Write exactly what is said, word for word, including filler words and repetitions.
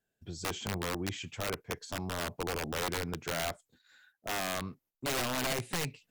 position where we should try to pick someone up a little later in the draft. Um, you know, and I think